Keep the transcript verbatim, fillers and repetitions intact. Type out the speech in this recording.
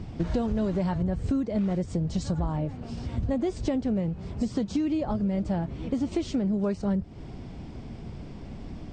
don't know if they have enough food and medicine to survive. Now this gentleman, Mister Judy Augmenta, is a fisherman who works on